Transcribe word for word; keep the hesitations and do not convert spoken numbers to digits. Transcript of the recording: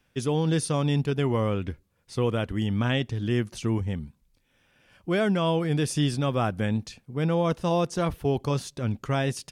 His only Son into the world, so that we might live through him. We are now in the season of Advent, when our thoughts are focused on Christ